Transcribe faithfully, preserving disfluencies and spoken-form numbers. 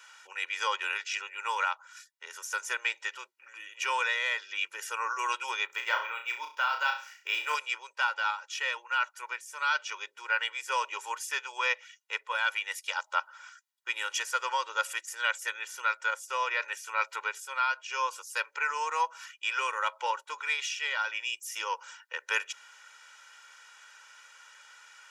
un episodio nel giro di un'ora, eh, sostanzialmente tu, Joel e Ellie sono loro due che vediamo in ogni puntata, e in ogni puntata c'è un altro personaggio che dura un episodio, forse due, e poi alla fine schiatta. Quindi non c'è stato modo di affezionarsi a nessun'altra storia, a nessun altro personaggio, sono sempre loro, il loro rapporto cresce all'inizio eh, per